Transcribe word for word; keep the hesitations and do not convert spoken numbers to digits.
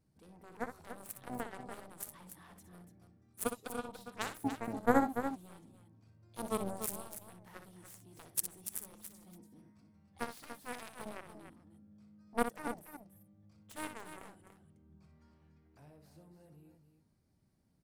den Geruch eines anderen Mannes einatmen, sich in den Straßen von Rom verlieren, in den Museen von Paris wieder zu sich selbst finden. Erschaffe Erinnerungen mit uns. Travel Road.